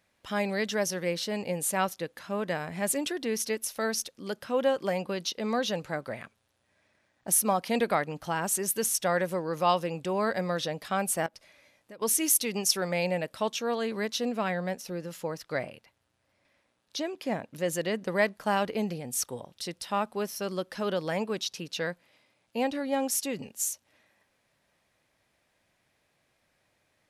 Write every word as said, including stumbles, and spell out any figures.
Pine Ridge Reservation in South Dakota has introduced its first Lakota language immersion program. A small kindergarten class is the start of a revolving door immersion concept that will see students remain in a culturally rich environment through the fourth grade. Jim Kent visited the Red Cloud Indian School to talk with the Lakota language teacher and her young students.